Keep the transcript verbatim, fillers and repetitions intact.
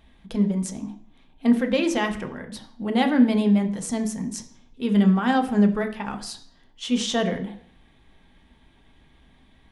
convincing. And for days afterwards, whenever Minnie meant the Simpsons, even a mile from the brick house, she shuddered